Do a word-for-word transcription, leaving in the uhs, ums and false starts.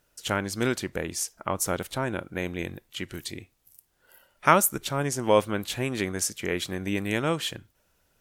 Chinese military base outside of China, namely in Djibouti. How is the Chinese involvement changing the situation in the Indian Ocean?